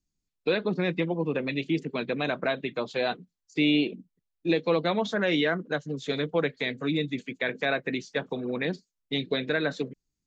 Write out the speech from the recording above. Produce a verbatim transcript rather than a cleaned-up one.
Todo es cuestión de tiempo, como tú también dijiste, con el tema de la práctica. O sea, si le colocamos a la I A las funciones, por ejemplo, identificar características comunes y encuentra las